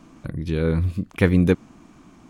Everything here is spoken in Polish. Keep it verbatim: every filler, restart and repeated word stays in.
gdzie Kevin De